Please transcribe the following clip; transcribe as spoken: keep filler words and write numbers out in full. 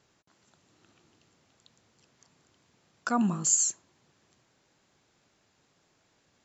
камаз